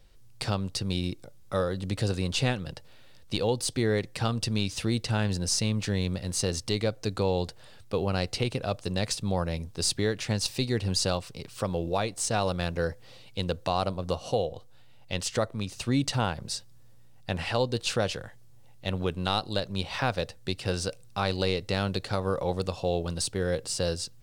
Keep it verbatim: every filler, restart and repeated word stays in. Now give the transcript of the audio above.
come to me, or because of the enchantment. The old spirit come to me three times in the same dream and says, dig up the gold. But when I take it up the next morning, the spirit transfigured himself from a white salamander in the bottom of the hole and struck me three times and held the treasure and would not let me have it because I lay it down to cover over the hole when the spirit says,